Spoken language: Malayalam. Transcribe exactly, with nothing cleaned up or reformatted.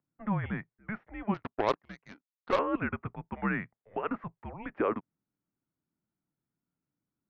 ഓർലാൻഡോയിലെ ഡിസ്നി വേൾഡ് പാർക്കിലേക്ക് കാലെടുത്ത് കുത്തുമ്പോഴേ മനസ്സ് തുള്ളിച്ചാടും.